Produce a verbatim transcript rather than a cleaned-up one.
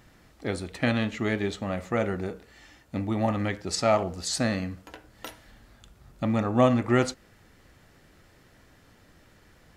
There's a ten inch radius when I fretted it, and we want to make the saddle the same. I'm going to run the grits.